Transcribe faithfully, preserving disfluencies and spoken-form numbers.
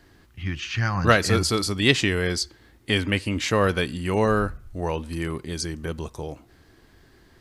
huge challenge. Right. So, so, so the issue is, is making sure that your worldview is a biblical